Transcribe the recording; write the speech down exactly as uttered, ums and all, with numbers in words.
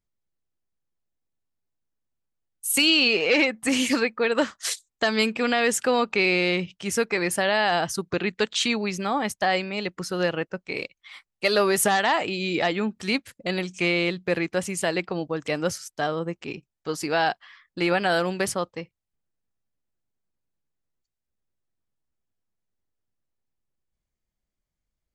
Sí, eh, sí, recuerdo también que una vez como que quiso que besara a su perrito Chiwis, ¿no? Esta Aime le puso de reto que, que lo besara y hay un clip en el que el perrito así sale como volteando asustado de que pues iba, le iban a dar un besote.